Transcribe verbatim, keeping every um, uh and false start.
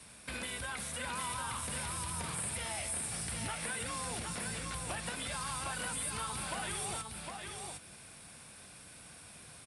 Здесь, на краю, в этом яростном бою.